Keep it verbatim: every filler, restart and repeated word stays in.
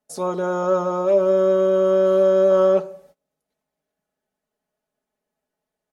الصلاة